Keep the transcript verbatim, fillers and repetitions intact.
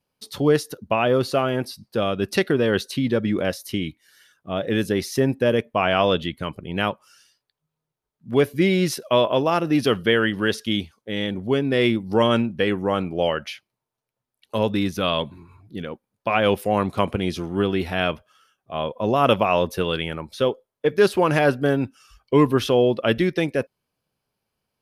Twist Bioscience. Uh, the ticker there is T W S T. Uh, it is a synthetic biology company. Now, with these, uh, a lot of these are very risky, and when they run, they run large. All these, um, you know, biofarm companies really have uh, a lot of volatility in them. So if this one has been oversold, I do think that